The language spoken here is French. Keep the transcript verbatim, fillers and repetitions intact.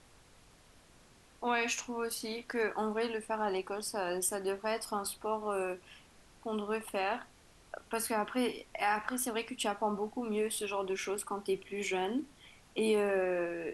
Ouais, je trouve aussi que en vrai, le faire à l'école, ça, ça devrait être un sport euh, qu'on devrait faire. Parce qu'après, après, c'est vrai que tu apprends beaucoup mieux ce genre de choses quand tu es plus jeune. Et, euh,